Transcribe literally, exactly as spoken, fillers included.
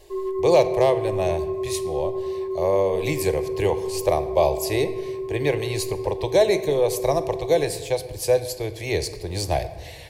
Было отправлено письмо э, лидеров трех стран Балтии премьер-министру Португалии. Страна Португалия сейчас председательствует в ЕС, кто не знает.